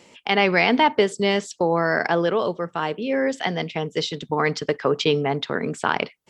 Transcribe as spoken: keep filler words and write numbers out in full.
And I ran that business for a little over five years and then transitioned more into the coaching, mentoring side.